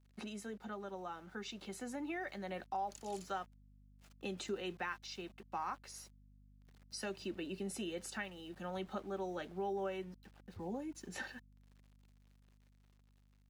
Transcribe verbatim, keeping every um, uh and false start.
you could easily put a little um, Hershey Kisses in here, and then it all folds up into a bat-shaped box. So cute, but you can see it's tiny. You can only put little like Roloids. Is Roloids? Is